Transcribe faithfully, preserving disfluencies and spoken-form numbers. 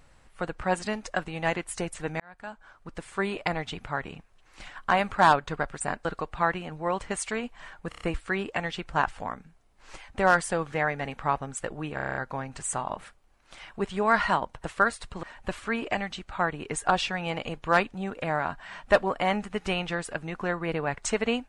for the President of the United States of America with the Free Energy Party. I am proud to represent a political party in world history with a free energy platform. There are so very many problems that we are going to solve. With your help, the first the Free Energy Party is ushering in a bright new era that will end the dangers of nuclear radioactivity,